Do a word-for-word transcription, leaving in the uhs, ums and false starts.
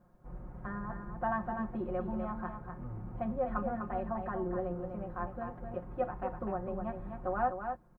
ตารางสถิติอะไรพวกนี้ค่ะแทนที่จะทำให้มันไปเท่ากันหรืออะไรอย่างเงี้ยใช่ไหมคะเพื่อเปรียบเทียบอัตราส่วนอะไรเงี้ยแต่ว่า